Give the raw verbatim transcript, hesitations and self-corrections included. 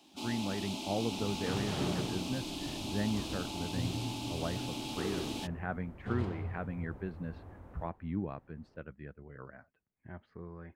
green-lighting all of those areas in your business, then you start living a life of freedom and having truly having your business prop you up instead of the other way around. Absolutely.